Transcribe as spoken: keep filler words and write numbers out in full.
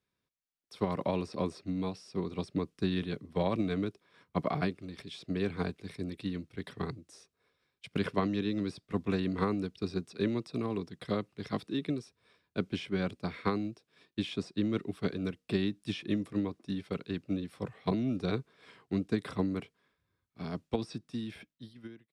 zwar alles als Masse oder als Materie wahrnehmen, aber eigentlich ist es mehrheitlich Energie und Frequenz. Sprich, wenn wir irgendwie ein Problem haben, ob das jetzt emotional oder körperlich, auf irgendeine Beschwerde haben, ist das immer auf einer energetisch-informativer Ebene vorhanden. Und da kann man äh, positiv einwirken.